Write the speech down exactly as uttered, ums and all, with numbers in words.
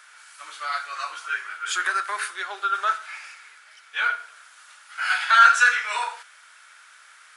How much I thought that was thirty minutes. Should we get the both of you holding them up? Yeah. I can't anymore.